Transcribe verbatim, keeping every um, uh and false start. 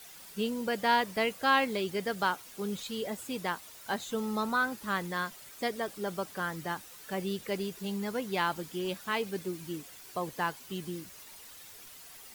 ꯍꯤꯡꯕꯗ ꯗꯔꯀꯥꯔ ꯂꯩꯒꯗꯕ ꯄꯨꯟꯁꯤ ꯑꯁꯤꯗ ꯑꯁꯨꯝ ꯃꯃꯥꯡ ꯊꯥꯅ ꯆꯠꯂꯛꯂꯕꯀꯥꯟꯗ ꯀꯔꯤ ꯀꯔꯤ ꯊꯦꯡꯅꯕ ꯌꯥꯕꯒꯦ ꯍꯥꯏꯕꯗꯨꯒꯤ ꯄꯥꯎꯇꯥꯛ ꯄꯤꯕꯤ꯫